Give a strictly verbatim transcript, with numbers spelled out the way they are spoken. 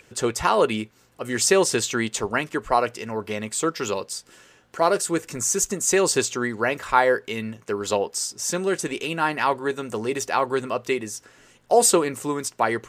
the totality of your sales history to rank your product in organic search results. Products with consistent sales history rank higher in the results. Similar to the A nine algorithm, the latest algorithm update is also influenced by your